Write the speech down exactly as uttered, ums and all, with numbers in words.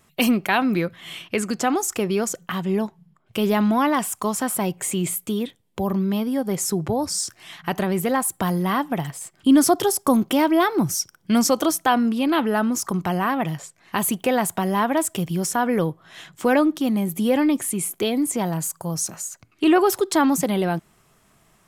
En cambio, escuchamos que Dios habló, que llamó a las cosas a existir por medio de su voz, a través de las palabras. ¿Y nosotros con qué hablamos? Nosotros también hablamos con palabras. Así que las palabras que Dios habló fueron quienes dieron existencia a las cosas. Y luego escuchamos en el Evangelio